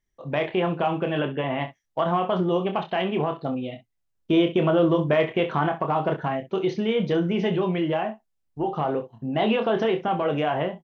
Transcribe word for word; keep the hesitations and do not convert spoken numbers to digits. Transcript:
बैठ के हम काम करने लग गए हैं, और हमारे पास लोगों के पास टाइम की बहुत कमी है कि कि मतलब लोग बैठ के खाना पका कर खाएं, तो इसलिए जल्दी से जो मिल जाए वो खा लो। मैगी का कल्चर इतना बढ़ गया है